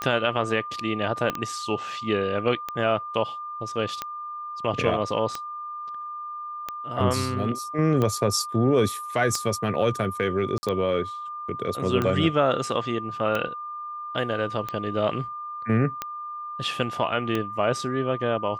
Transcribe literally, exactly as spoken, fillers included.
halt einfach sehr clean. Er hat halt nicht so viel. Er wirkt, ja, doch, hast recht. Das macht schon ja. was aus. Ansonsten, ähm, was hast du? Ich weiß, was mein All-Time-Favorite ist, aber ich würde erstmal also so deine... Reaver ist auf jeden Fall einer der Top-Kandidaten. Mhm. Ich finde vor allem die weiße Reaver geil, aber auch